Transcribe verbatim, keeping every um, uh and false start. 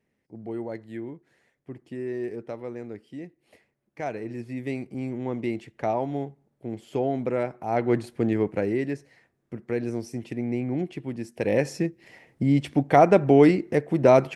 o boi Wagyu, porque eu tava lendo aqui, cara, eles vivem em um ambiente calmo, com sombra, água disponível pra eles, para eles não sentirem nenhum tipo de estresse. E, tipo, cada boi é cuidado